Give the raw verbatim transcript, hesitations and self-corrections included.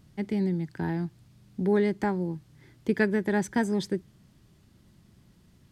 Это и намекаю. Более того, ты когда-то рассказывал, что